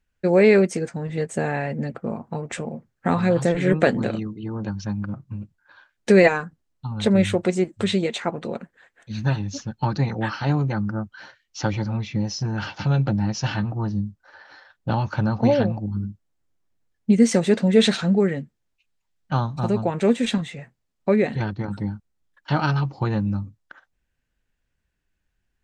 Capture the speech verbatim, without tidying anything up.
对我也有几个同学在那个澳洲，然后哦，还有在日那是不是本的。我也有也有两三个？嗯，对呀，啊，对，这么一说，不记不嗯，是也差不多了？那也是。哦，对，我还有两个小学同学是，他们本来是韩国人，然后可能回韩哦，国了。你的小学同学是韩国人，啊啊啊！跑到广州去上学，好远。对啊，对啊，对啊，还有阿拉伯人呢。